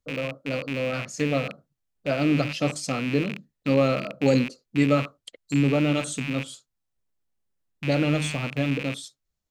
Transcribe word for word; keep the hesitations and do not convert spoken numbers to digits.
لو لو لو هحسبها كأنجح شخص عندنا، هو والدي. ليه بقى؟ إنه بنى نفسه بنفسه، بنى نفسه حرفيا بنفسه.